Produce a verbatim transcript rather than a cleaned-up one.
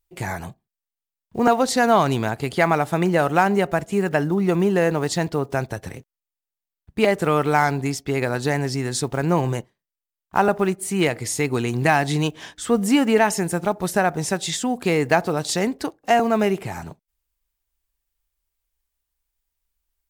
Una voce anonima che chiama la famiglia Orlandi a partire dal luglio millenovecentottantatré. Pietro Orlandi spiega la genesi del soprannome. Alla polizia che segue le indagini, suo zio dirà senza troppo stare a pensarci su che, dato l'accento, è un americano.